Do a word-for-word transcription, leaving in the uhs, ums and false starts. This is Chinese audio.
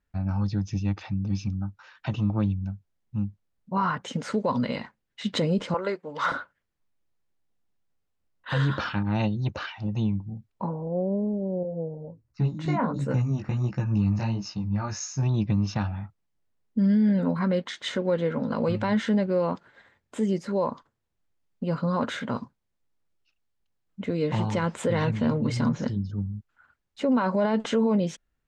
然后就直接啃就行了，还挺过瘾的。嗯，哇，挺粗犷的耶，是整一条肋骨吗？它一排一排肋骨，哦，就这一一样子。根一根一根连在一起，你要撕一根下来。嗯，我还没吃吃过这种的，我一般嗯，是那个自己做，也很好吃的，就也是加哦，孜然粉、你还你五你怎么香粉，自己做？就买回来之后你